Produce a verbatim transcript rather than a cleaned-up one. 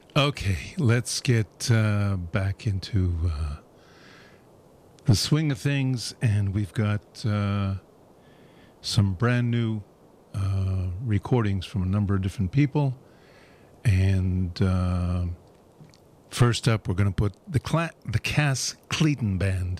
Okay, let's get uh, back into uh, the swing of things, and we've got uh, some brand new uh, recordings from a number of different people. And uh, first up, we're going to put the Cla- the Cass Clayton Band.